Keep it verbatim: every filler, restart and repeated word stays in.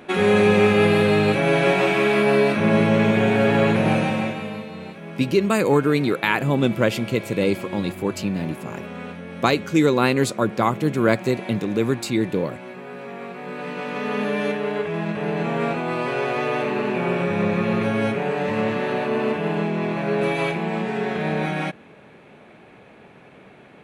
Begin by ordering your at-home impression kit today for only fourteen ninety-five. Bite Clear aligners are doctor-directed and delivered to your door.